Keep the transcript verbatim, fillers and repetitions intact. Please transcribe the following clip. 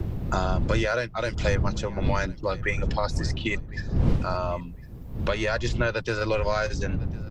Um, but yeah, I don't I don't play much on my mind like being a pastor's kid. Um, but yeah, I just know that there's a lot of eyes and